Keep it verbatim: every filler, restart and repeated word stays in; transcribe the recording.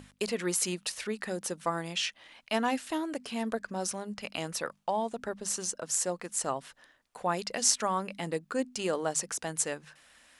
It had received three coats of varnish, and I found the cambric muslin to answer all the purposes of silk itself, quite as strong and a good deal less expensive.